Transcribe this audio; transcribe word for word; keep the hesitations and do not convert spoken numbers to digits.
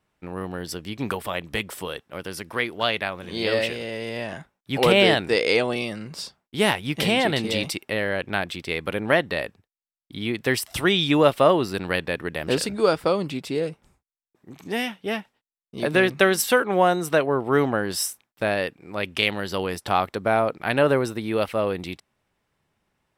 rumors of you can go find Bigfoot or there's a great white out in the yeah, ocean. Yeah, yeah, yeah. You or can. The, the aliens. Yeah, you can in G T A, er, not G T A, but in Red Dead. You There's three U F Os in Red Dead Redemption. There's a U F O in G T A. Yeah, yeah. There, there's certain ones that were rumors that like gamers always talked about. I know there was the U F O in G T A.